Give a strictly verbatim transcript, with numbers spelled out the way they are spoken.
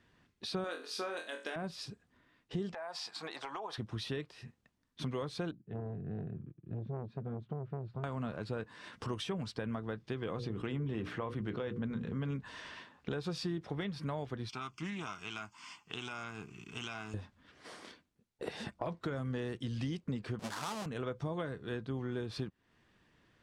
så, så er deres, hele deres sådan ideologiske projekt, som du også selv øh, så sætter en stor fed streg under, altså produktionsdanmark, det er vel også et rimelig fluffy begreb, men, men lad os så sige provinsen over for de større byer, eller, eller, eller øh, opgør med eliten i København, eller hvad pokker du vil se.